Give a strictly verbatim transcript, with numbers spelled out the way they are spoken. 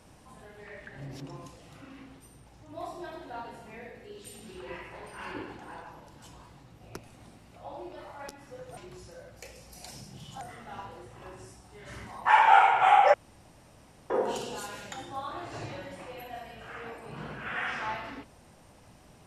Most mental health is verification data and okay. The only difference with research about is because they're small. As long as you understand that they create